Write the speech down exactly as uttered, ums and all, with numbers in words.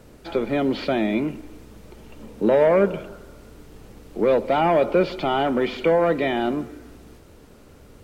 Of him saying, Lord, wilt thou at this time restore again